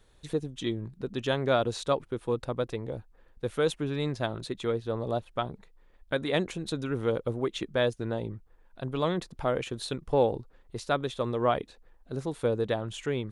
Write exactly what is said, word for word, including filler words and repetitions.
fifth of June that the jangada stopped before Tabatinga, the first Brazilian town situated on the left bank, at the entrance of the river of which it bears the name, and belonging to the parish of Saint Paul, established on the right, a little further downstream.